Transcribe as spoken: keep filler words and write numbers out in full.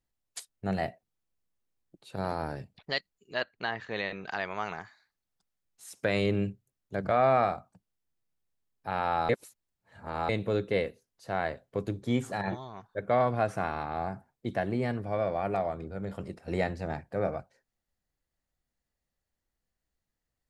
นั่นแหละใช่แล้วแล้วนายเคยเรียนอะไรมาบ้างนะสเปนแล้วก็อ่าอ่าเป็นโปรตุเกสใช่โปรตุกีสอ๋ออ่ะแล้วก็ภาษาอิตาเลียนเพราะแบบว่าเราอะมีเพื่อนเป็นคนอิตาเลียนใช่ไหมก็แบบว่า